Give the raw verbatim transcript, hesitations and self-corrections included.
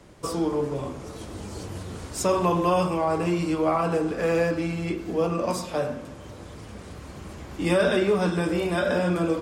رسول الله صلى الله عليه وعلى الآل والأصحاب. يا أيها الذين آمنوا